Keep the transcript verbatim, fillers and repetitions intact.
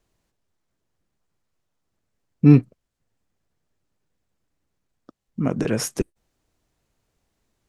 مم. مدرسة